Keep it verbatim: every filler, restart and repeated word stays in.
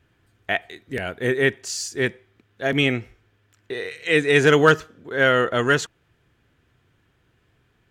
Uh, yeah, it, it's it. I mean, is, is it a worth uh, a risk?